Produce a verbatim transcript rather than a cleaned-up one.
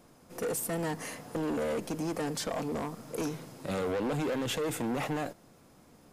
السنة الجديدة إن شاء الله إيه؟ آه والله أنا شايف إن إحنا